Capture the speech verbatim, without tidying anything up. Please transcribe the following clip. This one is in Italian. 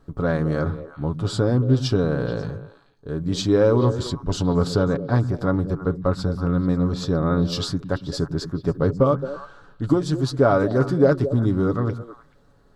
Premier, molto semplice, eh, dieci euro che si possono versare anche tramite PayPal senza nemmeno vi sia la necessità che siate iscritti a PayPal. Il codice fiscale e gli altri dati quindi vi verranno